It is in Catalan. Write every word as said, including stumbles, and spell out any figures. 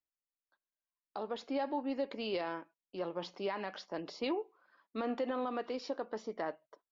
El bestiar boví de cria i el bestiar en extensiu mantenen la mateixa capacitat.